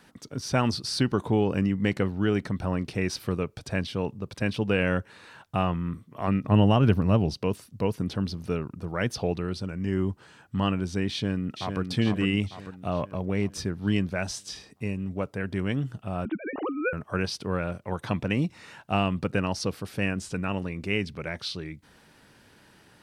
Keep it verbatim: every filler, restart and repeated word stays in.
It sounds super cool, and you make a really compelling case for the potential, the potential there, um, on on a lot of different levels, both both in terms of the the rights holders and a new monetization opportunity, uh, a way to reinvest in what they're doing, uh, an artist or a or a company, um, but then also for fans to not only engage but actually